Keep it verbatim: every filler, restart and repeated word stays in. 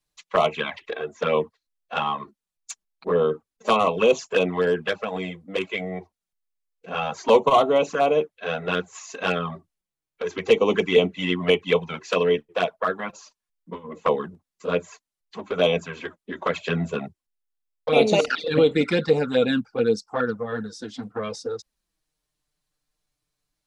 project. And so um, we're it's on a list, and we're definitely making uh, slow progress at it. And that's um, as we take a look at the M P D, we might be able to accelerate that progress moving forward. So that's hopefully that answers your, your questions. And well, just, it would be good to have that input as part of our decision process.